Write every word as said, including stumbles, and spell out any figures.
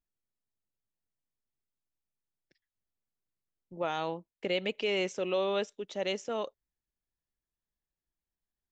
Wow, créeme que de solo escuchar eso,